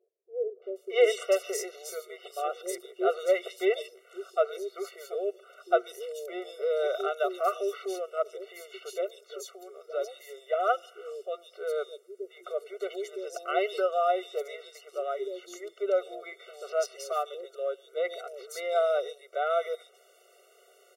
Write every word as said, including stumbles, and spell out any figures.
Ihr Interesse ist für mich maßgeblich. Also wer ich bin, also nicht so viel Lob, also ich bin äh, an der Fachhochschule und habe mit vielen Studenten zu tun und seit vielen Jahren. Und äh, die Computerspiele sind ein Bereich, der wesentliche Bereich ist Spielpädagogik. Das heißt, ich fahre mit den Leuten weg ans Meer, in die Berge.